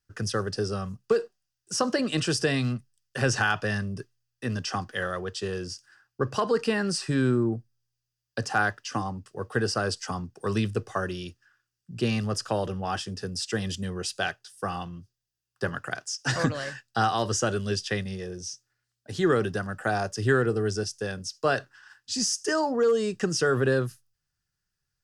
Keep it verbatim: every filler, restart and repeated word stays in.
conservatism. But something interesting has happened in the Trump era, which is Republicans who attack Trump or criticize Trump or leave the party gain what's called in Washington strange new respect from Democrats. Totally. uh, all of a sudden, Liz Cheney is a hero to Democrats, a hero to the resistance, but she's still really conservative.